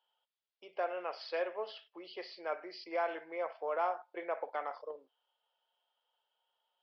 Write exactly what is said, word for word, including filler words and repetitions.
Ήταν ένας Σέρβος που είχε συναντήσει άλλη μία φορά πριν από κάνα χρόνο.